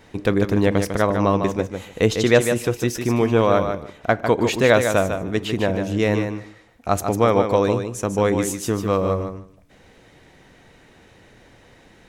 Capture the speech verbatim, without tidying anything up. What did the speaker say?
To by o tom nejak správal, mal by sme ešte viac týchto styčských mužov a ako už teraz sa väčšina žien, aspoň v mojom okolí, sa bojí ísť v